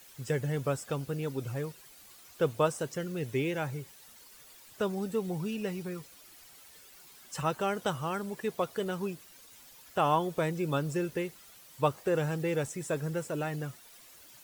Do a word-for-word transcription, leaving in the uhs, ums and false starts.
जॾहिं बस कंपनीअ ॿुधायो त बस अचण में देरि आहे, त मुंहिंजो मुंहुं ई लही वियो, छाकाणि त हाणि मूंखे पक न हुई त आउं पंहिंजी मंज़िल ते वक़्तु रहंदे रसी सघंदसि अलाइ न।